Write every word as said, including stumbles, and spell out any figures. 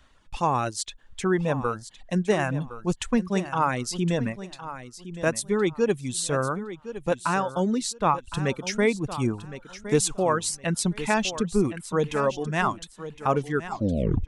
paused to remember, paused, and then, remember, with twinkling then, eyes, with he, twinkling mimicked. eyes he mimicked. "That's very good of you, sir, of but you, I'll sir. only stop to make a trade with you. This horse and some cash to boot for a durable mount out of your